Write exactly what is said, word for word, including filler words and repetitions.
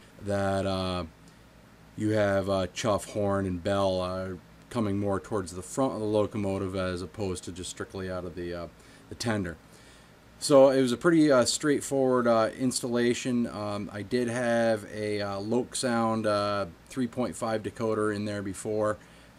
that uh, you have uh, chuff, horn, and bell uh, coming more towards the front of the locomotive as opposed to just strictly out of the, uh, the tender. So it was a pretty uh, straightforward uh, installation. Um, I did have a uh, Loc Sound uh, three point five decoder in there before.